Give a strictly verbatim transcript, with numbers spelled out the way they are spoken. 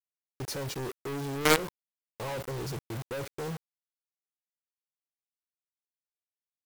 potential is real. I don't think it's a projection.